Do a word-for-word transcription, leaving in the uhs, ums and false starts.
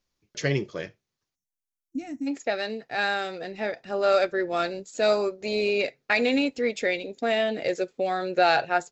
training play. Yeah, thanks, Kevin. Um, and he hello, everyone. So the I ninety-three training plan is a form that has to